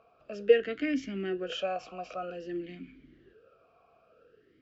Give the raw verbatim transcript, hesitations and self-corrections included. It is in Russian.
сбер какая самая большая смысла на земле